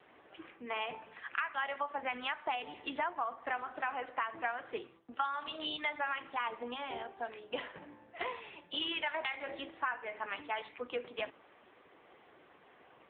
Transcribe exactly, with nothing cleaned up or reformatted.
né? Agora eu vou fazer a minha pele e já volto pra mostrar o resultado pra vocês. Bom, meninas, a maquiagem é essa, amiga. E, na verdade, eu quis fazer essa maquiagem porque eu queria